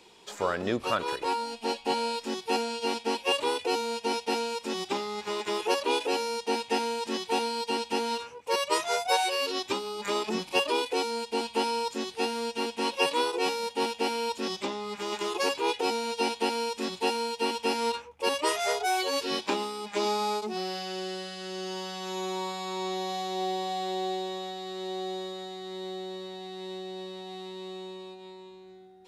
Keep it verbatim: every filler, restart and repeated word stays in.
for a new country.